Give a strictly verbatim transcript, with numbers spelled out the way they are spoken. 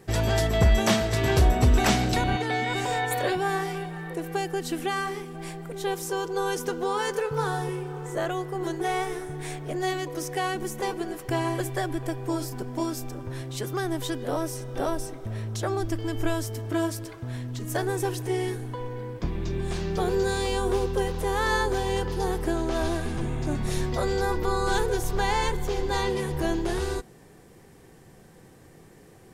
Стривай, ти в пекло чи в рай, хоча все одно із тобою тримай за руку мене і не відпускай, без тебе не вкай. Без тебе так пусто, пусто, що з мене вже досить, досить. Чому так непросто, просто, чи це назавжди? Вона його питала, я плакала, вона була до смерті налякана.